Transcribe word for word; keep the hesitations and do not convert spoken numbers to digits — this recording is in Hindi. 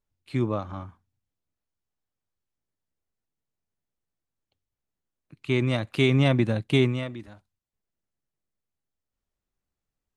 क्यूबा, हाँ। केनिया, केनिया भी था, केनिया भी था।